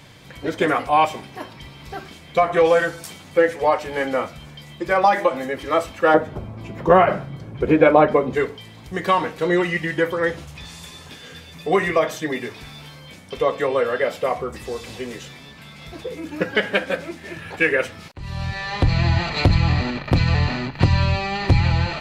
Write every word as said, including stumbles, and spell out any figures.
This came out awesome. Talk to you all later. Thanks for watching, and uh, hit that like button. And if you're not subscribed, subscribe. But hit that like button too. Give me a comment. Tell me what you do differently, or what you'd like to see me do. I'll talk to you all later. I got to stop her before it continues. See you guys.